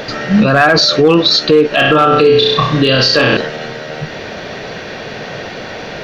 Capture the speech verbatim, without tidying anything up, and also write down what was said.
whereas wolves take advantage of their stealth.